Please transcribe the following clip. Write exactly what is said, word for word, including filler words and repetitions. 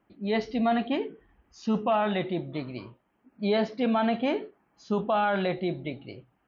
EST মানে কি superlative degree EST মানে কি সুপারলেটিভ ডিগ্রি